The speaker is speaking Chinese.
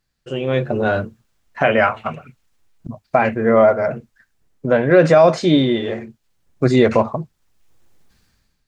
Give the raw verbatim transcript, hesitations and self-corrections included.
就是因为可能太凉了嘛，饭是热的，冷热交替，估计也不好。